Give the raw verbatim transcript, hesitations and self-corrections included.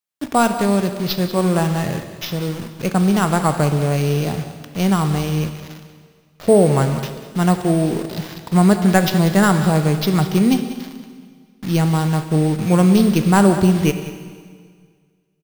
paar teooriat, mis võib olla seal, ega mina väga palju ei, enam ei hoomanud. Ma nagu, kui ma mõtlen tagasi, ma olid enamus aega olid silmad kinni ja ma nagu, mul on mingid mälupildid